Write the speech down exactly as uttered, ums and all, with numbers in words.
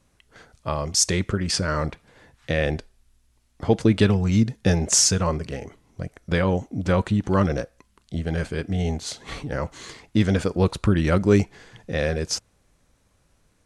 um, stay pretty sound, and hopefully get a lead and sit on the game. Like they'll, they'll keep running it, even if it means, you know, even if it looks pretty ugly and it's